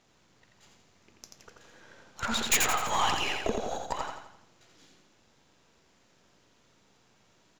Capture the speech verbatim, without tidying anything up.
Разочарование ока.